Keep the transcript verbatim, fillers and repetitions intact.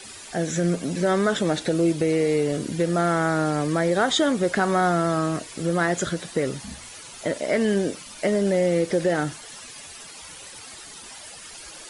אז זה, זה ממש ממש תלוי ב, במה מה אירע שם וכמה, ומה היה צריך לטפל. אין, אין, אתה יודע,